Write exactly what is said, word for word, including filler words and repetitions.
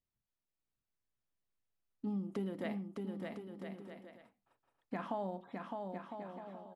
嗯，对对对，嗯，对对对，对对对对对对。然后，然后，然后，然后。